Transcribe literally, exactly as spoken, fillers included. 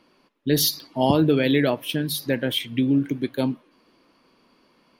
List all the valid options that are scheduled to become